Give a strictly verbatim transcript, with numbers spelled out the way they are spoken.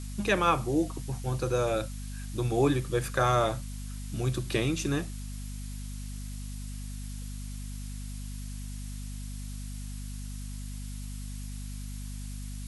queimar a boca por conta da, do molho, que vai ficar muito quente, né?